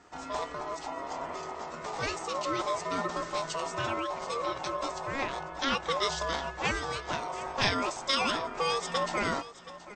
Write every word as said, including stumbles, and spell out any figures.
Please enjoy these beautiful features that are included in this world. Air conditioning, very windows, power steering, cruise control.